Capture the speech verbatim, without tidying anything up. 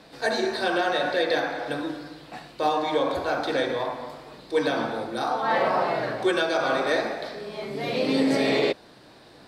အဲ့ဒီအခမ်းအနားနဲ့တိုက်တာနှစ်ခုပေါင်းပြီးတော့ဖတ်တာဖြစ်လိုက်တော့ပွင့်တာမဟုတ်လားပွင့်တာကဘာလဲလဲ